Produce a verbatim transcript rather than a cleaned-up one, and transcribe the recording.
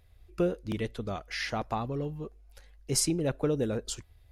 diretto da Shapovalov è simile a quello della successiva